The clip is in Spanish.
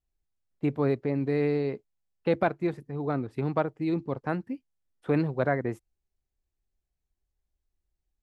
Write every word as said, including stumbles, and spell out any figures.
Tipo, depende qué partido se esté jugando. Si es un partido importante, suelen jugar agresivo.